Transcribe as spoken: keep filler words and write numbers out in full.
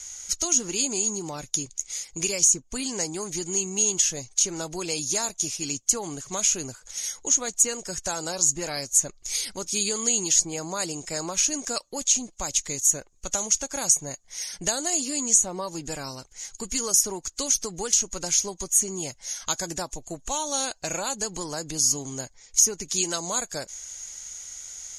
В то же время и не марки. Грязь и пыль на нем видны меньше, чем на более ярких или темных машинах. Уж в оттенках-то она разбирается. Вот ее нынешняя маленькая машинка очень пачкается, потому что красная. Да она ее и не сама выбирала. Купила с рук то, что больше подошло по цене, а когда покупала, рада была безумно. Все-таки иномарка...